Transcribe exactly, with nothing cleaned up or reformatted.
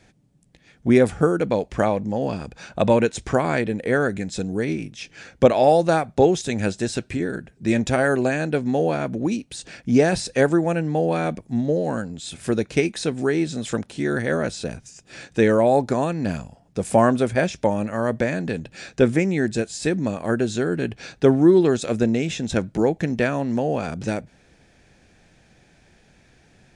We have heard about proud Moab, about its pride and arrogance and rage. But all that boasting has disappeared. The entire land of Moab weeps. Yes, everyone in Moab mourns for the cakes of raisins from Kir Hareseth. They are all gone now. The farms of Heshbon are abandoned. The vineyards at Sibmah are deserted. The rulers of the nations have broken down Moab, that